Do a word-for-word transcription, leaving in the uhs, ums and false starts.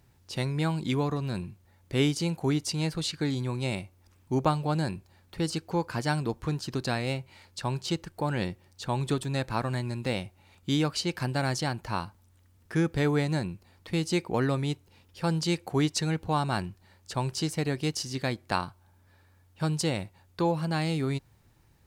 쟁명 이월호는 베이징 고위층의 소식을 인용해 우방권은 퇴직 후 가장 높은 지도자의 정치 특권을 정조준에 발언했는데 이 역시 간단하지 않다. 그 배후에는 퇴직 원로 및 현직 고위층을 포함한 정치 세력의 지지가 있다. 현재 또 하나의 요인